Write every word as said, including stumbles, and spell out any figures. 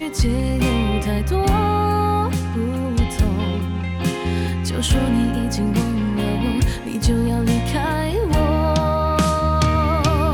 世界有太多不同，就说你已经忘了我，你就要离开我。